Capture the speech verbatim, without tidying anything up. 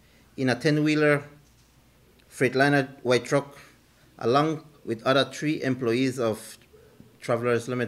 in a ten-wheeler Freightliner white truck, along with other three employees of Travelers Limited.